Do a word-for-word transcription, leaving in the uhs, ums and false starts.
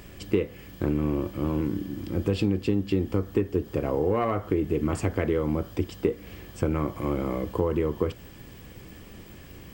来てあの、うん、私のチンチン取ってと言ったら大泡食いでマサカリを持ってきてその氷を起こして。